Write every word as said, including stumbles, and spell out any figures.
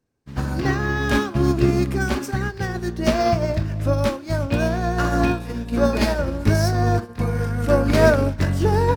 Now here comes another day for your love, for your love, for your love.